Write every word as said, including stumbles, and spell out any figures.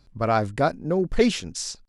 but I've got no patience.